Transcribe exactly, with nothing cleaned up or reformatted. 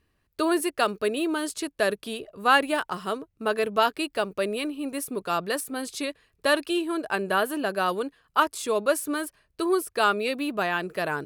تُہنٛزِ کمپنی منٛز چھِ ترقی واریاہ اہم مگر باقی کمپنین ہٕنٛدِس مُقابلَس منٛز چھِ ترقی ہُنٛد اندازٕ لگاوُن اتھ شعبس منٛز تُہنٛز کامیٲبی بیان کران۔